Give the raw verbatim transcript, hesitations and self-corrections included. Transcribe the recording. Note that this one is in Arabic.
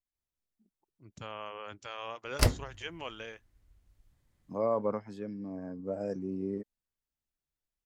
انت انت بدأت تروح جيم ولا ايه؟ اه بروح جيم بقالي